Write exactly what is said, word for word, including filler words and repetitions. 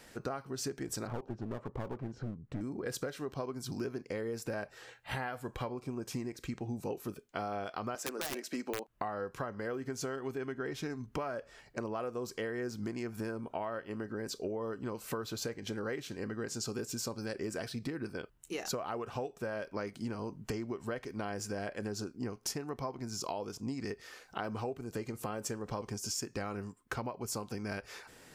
the DACA recipients, and I hope there's enough Republicans who do, especially Republicans who live in areas that have Republican Latinx people who vote for, the, uh, I'm not saying Latinx right. people are primarily concerned with immigration, but in a lot of those areas, many of them are immigrants or, you know, first or second generation immigrants. And so this is something that is actually dear to them. Yeah. So I would hope that, like, you know, they would recognize that. And there's a, you know, ten Republicans is all that's needed. I'm hoping that they can find ten Republicans to sit down and come up with something that